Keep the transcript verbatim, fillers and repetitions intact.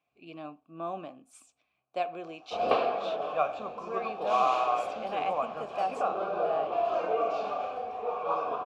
you know, moments that really change where you go next. And I think that that's something that